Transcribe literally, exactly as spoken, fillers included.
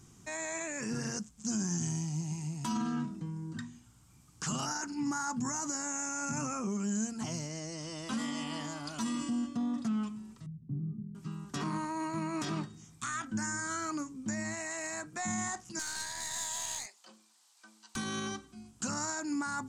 Thing cut my brother in half. Mm, I done a bad, bad thing. Cut my